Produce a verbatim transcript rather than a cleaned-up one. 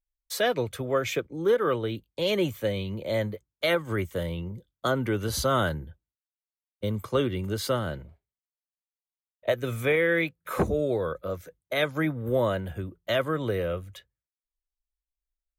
settled to worship literally anything and everything under the sun, including the sun. At the very core of everyone who ever lived,